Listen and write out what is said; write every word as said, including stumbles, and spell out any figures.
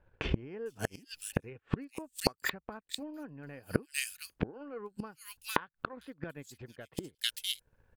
खेलभरि रेफ्रीको पक्षपातपूर्ण निर्णयहरू पूर्ण रूपमा आक्रोशित गर्ने किसिमका थिए।